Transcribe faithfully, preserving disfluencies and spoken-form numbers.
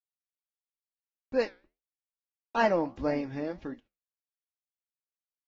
But I don't blame him for